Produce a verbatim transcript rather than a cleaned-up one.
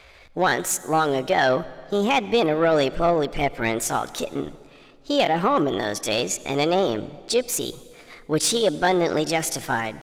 Once, long ago, he had been a roly-poly pepper and salt kitten. He had a home in those days and a name, Gypsy, which he abundantly justified.